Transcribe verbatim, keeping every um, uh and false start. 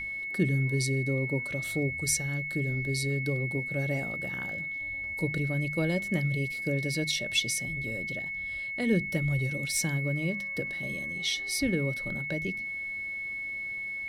Különböző dolgokra fókuszál, különböző dolgokra reagál. Kopriva Nikolett nemrég költözött Sepsiszentgyörgyre. Előtte Magyarországon élt, több helyen is. Szülőotthona pedig